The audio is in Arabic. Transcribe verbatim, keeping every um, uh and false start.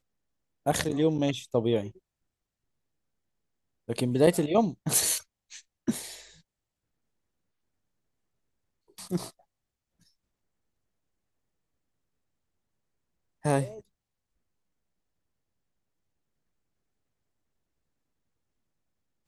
اخر اليوم ماشي طبيعي، لكن بداية اليوم. هاي.